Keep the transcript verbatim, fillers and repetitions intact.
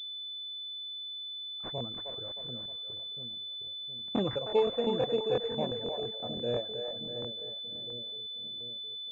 そうなんですよ。そうなんですよ。そうなんですよ。構成にだけそうやって本を出したんで、